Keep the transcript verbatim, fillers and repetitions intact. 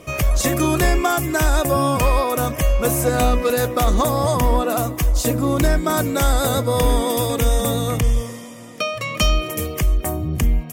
چگونه من نبارم مثل ابر بهارم چگونه من نبارم